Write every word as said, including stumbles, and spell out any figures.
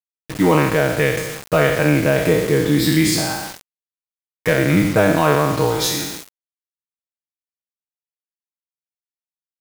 juonen käänteet tai että niitä ei kehkeytyisi lisää. Kävi nimittäin aivan toisin.